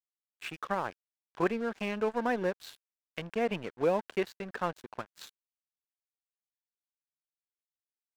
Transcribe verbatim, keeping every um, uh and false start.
she cried, putting her hand over my lips and getting it well kissed in consequence.